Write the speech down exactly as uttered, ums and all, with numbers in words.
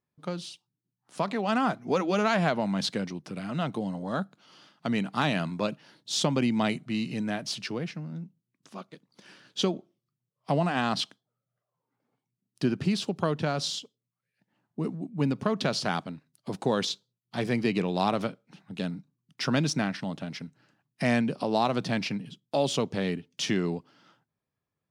because fuck it, why not? What, what did I have on my schedule today? I'm not going to work. I mean, I am, but somebody might be in that situation. Fuck it. So I want to ask, do the peaceful protests, when the protests happen, of course, I think they get a lot of it, again, tremendous national attention, and a lot of attention is also paid to